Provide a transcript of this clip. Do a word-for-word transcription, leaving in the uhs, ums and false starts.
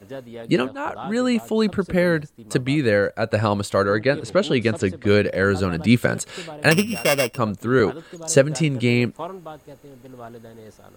you know, not really fully prepared to be there at the helm of starter, again, especially against a good Arizona defense. And I think you saw that come through. seventeen game